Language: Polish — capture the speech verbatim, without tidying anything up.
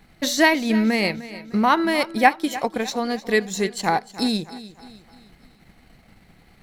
Jeżeli my mamy jakiś określony tryb życia i